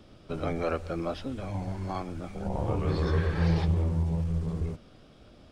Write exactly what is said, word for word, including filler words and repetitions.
Don't go to bed, muscle. Don't